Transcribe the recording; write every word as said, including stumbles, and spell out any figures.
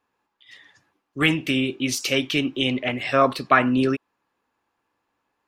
Rinthey is taken in and helped by Neely.